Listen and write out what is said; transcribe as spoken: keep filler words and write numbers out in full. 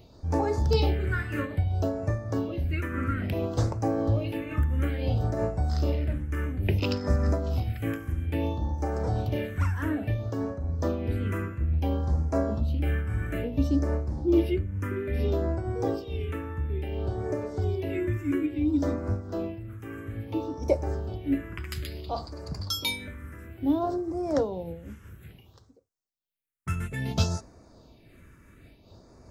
なんでよ。